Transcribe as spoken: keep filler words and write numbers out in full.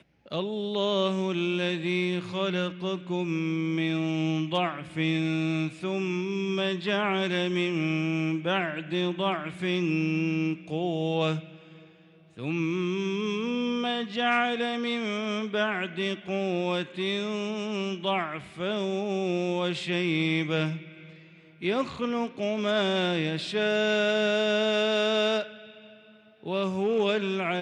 الله الذي خلقكم من ضعف ثم جعل من بعد ضعف قوة ثم جعل من بعد قوة ضعفا وشيبة يخلق ما يشاء وهو العليم